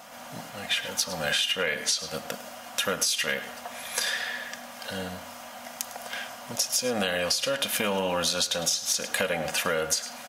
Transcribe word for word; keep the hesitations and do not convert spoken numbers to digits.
Make sure it's on there straight so that the thread's straight. And once it's in there, you'll start to feel a little resistance. It's at cutting the threads.